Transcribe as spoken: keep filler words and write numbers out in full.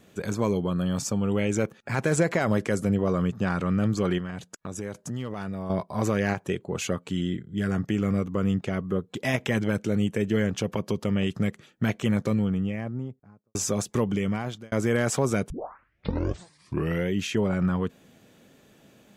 Ez valóban nagyon szomorú helyzet. Hát ezzel kell majd kezdeni valamit nyáron, nem Zoli? Mert azért nyilván a, az a játékos, aki jelen pillanatban inkább elkedvetlenít egy olyan csapatot, amelyiknek meg kéne tanulni nyerni, az, az problémás, de azért ehhez hozzá is jó lenne, hogy